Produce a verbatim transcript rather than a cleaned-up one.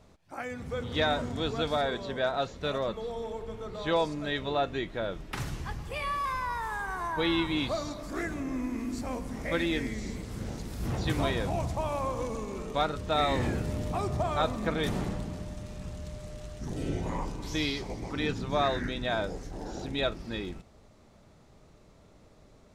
Я вызываю тебя, Астерот, темный владыка. Появись, принц тьмы. Портал открыт. Ты призвал меня, смертный.